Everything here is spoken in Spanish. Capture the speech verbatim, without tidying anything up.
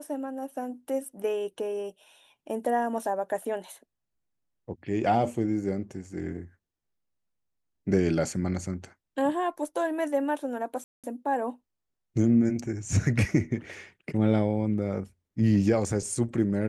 Semanas antes de que entráramos a vacaciones. Ok, ah, fue desde antes de, de la Semana Santa. Ajá, pues todo el mes de marzo nos la pasamos en paro. No inventes, qué, qué mala onda. Y ya, o sea, es su primer